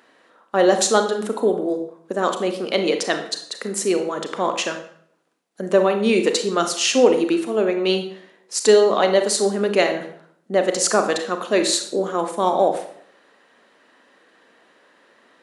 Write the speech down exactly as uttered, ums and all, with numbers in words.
I left London for Cornwall without making any attempt to conceal my departure, and though I knew that he must surely be following me, still I never saw him again, never discovered how close or how far off.